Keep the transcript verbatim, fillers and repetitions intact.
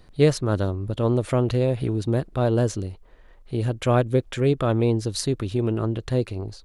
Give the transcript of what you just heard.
Yes, madame, but on the frontier he was met by Leslie. He had tried victory by means of superhuman undertakings.